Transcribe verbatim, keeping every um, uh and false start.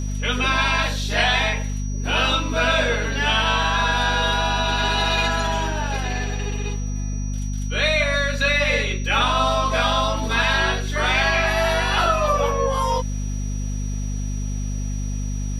to my shack number nine. There's a dog on my track.